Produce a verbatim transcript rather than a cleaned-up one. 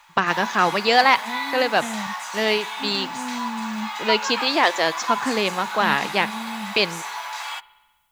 ป่ากับเขามาเยอะแล้ว อา ก็เลยแบบเลยอืมี ม ๆ เลยคิดที่อยากจะชอบทะเลมากกว่า อยากอืม เปลี่ยน